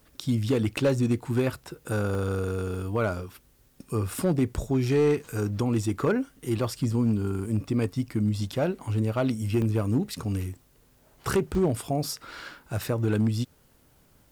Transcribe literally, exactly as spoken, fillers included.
qui, via les classes de découverte, euh, voilà, euh, font des projets euh, dans les écoles. Et lorsqu'ils ont une, une thématique musicale, en général, ils viennent vers nous, puisqu'on est très peu en France à faire de la musique